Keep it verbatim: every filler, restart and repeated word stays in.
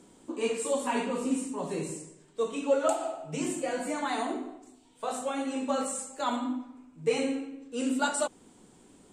Exocytosis process. তো কি করলো, this calcium ion first point impulse come, then influx